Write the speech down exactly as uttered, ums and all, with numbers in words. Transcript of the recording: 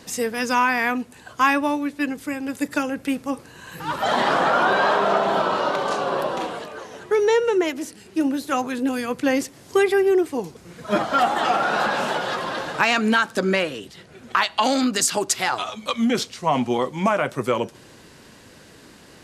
If as I am, I've always been a friend of the colored people. Remember, Mavis, you must always know your place. Where's your uniform? I am not the maid. I own this hotel. Uh, Miss Trombore, might I prevail upon...